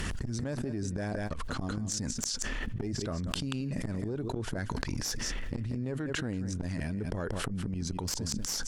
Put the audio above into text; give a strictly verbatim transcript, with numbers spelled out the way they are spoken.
His method is that of common sense, based on keen analytical faculties, and he never trains the hand apart from the musical sense.